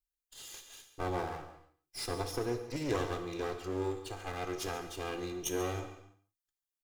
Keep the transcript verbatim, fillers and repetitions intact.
مامان شما خودت دیدی آقا میلاد رو که همه رو جمع کرد اینجا؟